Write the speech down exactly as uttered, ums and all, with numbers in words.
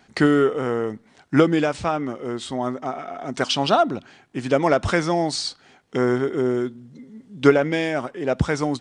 que euh, l'homme et la femme euh, sont in interchangeables. Évidemment, la présence euh, euh, de la mère et la présence